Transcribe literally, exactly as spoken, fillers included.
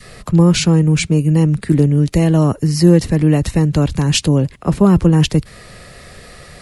Ma sajnos még nem különült el a zöld felület fenntartástól. A faápolást egy